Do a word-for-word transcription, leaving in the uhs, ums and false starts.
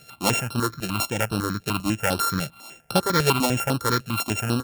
License listesini para özellikleri büyük altına. Kapora verilen kan talep listesinin